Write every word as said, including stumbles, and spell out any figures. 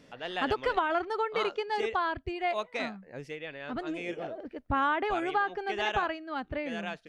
അതൊക്കെ വളർന്നുകൊണ്ടിരിക്കുന്ന ഒരു പാർട്ടിയുടെ പാടെ ഒഴിവാക്കുന്നതിന് പറയുന്നു, അത്രേ ഉള്ളൂ.